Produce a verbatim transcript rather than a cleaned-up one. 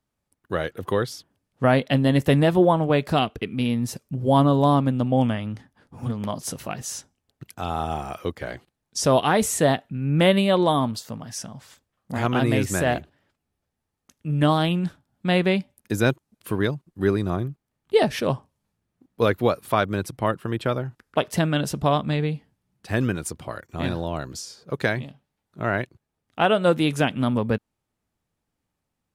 Right, of course. Right, and then if they never want to wake up, it means one alarm in the morning will not suffice. Ah, uh, okay. So I set many alarms for myself. Right? How many I may is many? Set nine, maybe. Is that for real? Really nine? Yeah, sure. Like what, five minutes apart from each other? Like ten minutes apart, maybe. Ten minutes apart, nine yeah. alarms. Okay, yeah. All right. I don't know the exact number, but